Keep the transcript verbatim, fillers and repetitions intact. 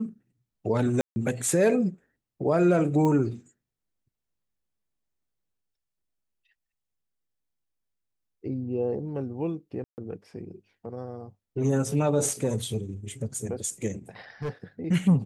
ولا البكسل ولا الجول؟ يا اما الفولت يا اما البكسل، فانا هي اسمها بس كابسول، مش بكسل، بس بس كاب.